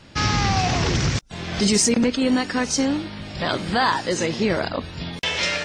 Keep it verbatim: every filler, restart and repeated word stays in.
Did you see Mickey in that cartoon? Now that is a hero.